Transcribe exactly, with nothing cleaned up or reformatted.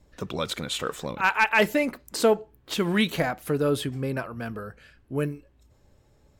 the blood's going to start flowing. I, I think, so to recap, for those who may not remember, when